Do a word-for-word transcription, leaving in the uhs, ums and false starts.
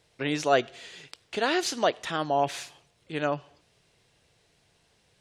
And he's like, could I have some like time off, you know?